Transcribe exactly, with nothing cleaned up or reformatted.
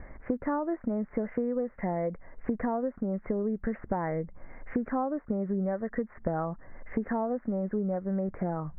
She called us names till she was tired. She called us names till we perspired. She called us names we never could spell. She called us names we never may tell.